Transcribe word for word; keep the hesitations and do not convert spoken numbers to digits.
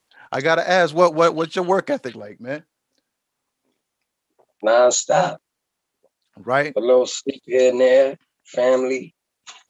I gotta ask, what what what's your work ethic like, man? Non-stop. Right. A little sleep here and there, family.